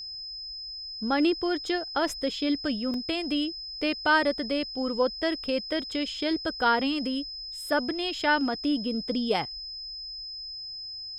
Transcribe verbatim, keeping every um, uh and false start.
मणिपुर च हस्तशिल्प यूनटें दी ते भारत दे पूर्वोत्तर खेतर च शिल्पकारें दी सभनें शा मती गिनतरी ऐ।